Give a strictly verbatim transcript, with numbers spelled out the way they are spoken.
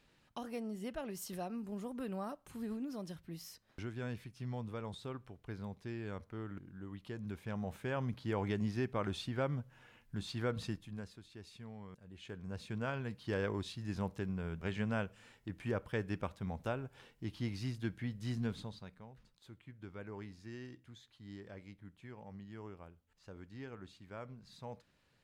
Organisé par le CIVAM. Bonjour Benoît, pouvez-vous nous en dire plus ? Je viens effectivement de Valençol pour présenter un peu le, le week-end de Ferme en Ferme qui est organisé par le CIVAM. Le CIVAM, c'est une association à l'échelle nationale qui a aussi des antennes régionales et puis après départementales et qui existe depuis dix-neuf cent cinquante, s'occupe de valoriser tout ce qui est agriculture en milieu rural. Ça veut dire le CIVAM, Centre